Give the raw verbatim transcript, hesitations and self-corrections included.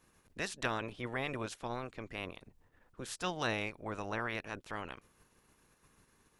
This done, he ran to his fallen companion, who still lay where the lariat had thrown him.